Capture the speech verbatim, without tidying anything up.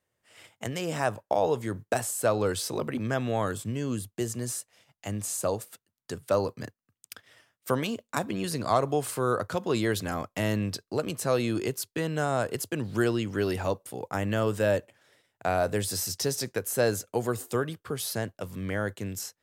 And they have all of your bestsellers, celebrity memoirs, news, business, and self-development. For me, I've been using Audible for a couple of years now, and let me tell you, it's been uh, it's been really, really helpful. I know that uh, there's a statistic that says over thirty percent of Americans